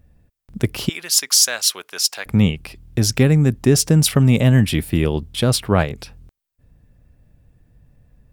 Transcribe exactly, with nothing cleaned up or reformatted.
The key to success with this technique is getting the distance from the energy field just right.